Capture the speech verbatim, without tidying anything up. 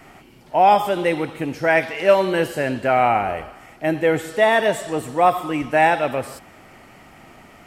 Often they would contract illness and die, and their status was roughly that of a